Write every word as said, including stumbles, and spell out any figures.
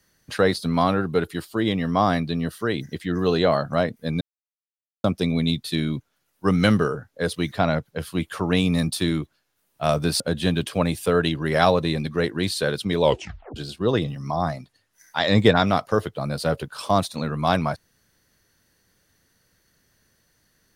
traced and monitored. But if you're free in your mind, then you're free, if you really are, right? And that's something we need to remember as we kind of, if we careen into uh, this Agenda twenty thirty reality and the Great Reset. It's going to be a lot of changes really in your mind. I, and again, I'm not perfect on this. I have to constantly remind myself.